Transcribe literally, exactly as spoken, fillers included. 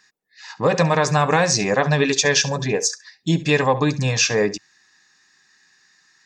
В этом разнообразии равно величайший мудрец и первобытнейшее